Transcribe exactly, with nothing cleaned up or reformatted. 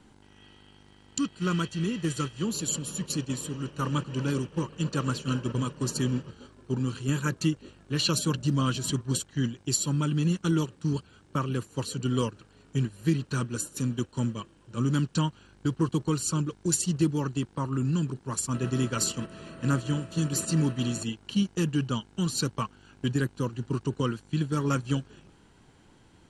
Toute la matinée, des avions se sont succédés sur le tarmac de l'aéroport international de Bamako-Sénou. Pour ne rien rater, les chasseurs d'images se bousculent et sont malmenés à leur tour par les forces de l'ordre. Une véritable scène de combat. Dans le même temps, le protocole semble aussi débordé par le nombre croissant des délégations. Un avion vient de s'immobiliser. Qui est dedans? On ne sait pas. Le directeur du protocole file vers l'avion.